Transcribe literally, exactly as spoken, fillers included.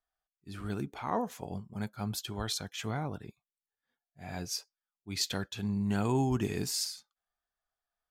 is really powerful when it comes to our sexuality. As we start to notice